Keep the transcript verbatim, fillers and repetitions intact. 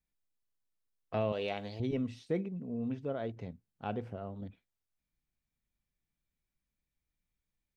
اه يعني هي مش سجن ومش دار ايتام، عارفها اه ماشي.